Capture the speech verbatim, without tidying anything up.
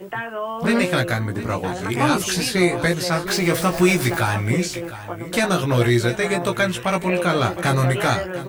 Δεν έχει να κάνει με την προαγωγή. Αύξηση, παίρνεις αύξηση για αυτά που ήδη κάνεις και αναγνωρίζεται γιατί το κάνεις πάρα πολύ καλά, κανονικά.